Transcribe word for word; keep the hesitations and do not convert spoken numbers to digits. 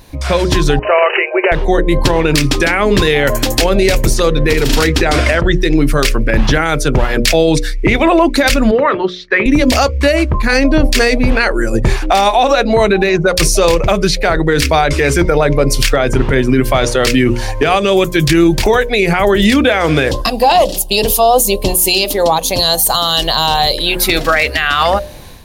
Coaches are talking. We got Courtney Cronin, who's down there on the episode today to break down everything we've heard from Ben Johnson, Ryan Poles, even a little Kevin Warren, a little stadium update, kind of, maybe, not really. Uh, all that and more on today's episode of the Chicago Bears podcast. Hit that like button, subscribe to the page, leave a five-star review. Y'all know what to do. Courtney, how are you down there? I'm good. It's beautiful, as you can see if you're watching us on uh, YouTube right now.